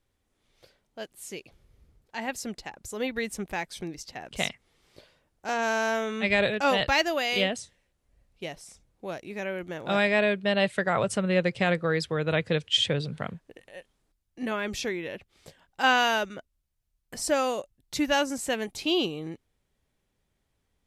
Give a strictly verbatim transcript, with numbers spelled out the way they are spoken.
Let's see. I have some tabs. Let me read some facts from these tabs. Okay. Um, I gotta admit. Oh, by the way. Yes? Yes. What? You gotta admit what? Oh, I gotta admit I forgot what some of the other categories were that I could have chosen from. No, I'm sure you did. Um, so, twenty seventeen,